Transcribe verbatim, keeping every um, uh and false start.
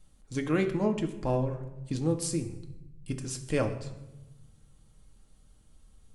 The great motive power is not seen, it is felt.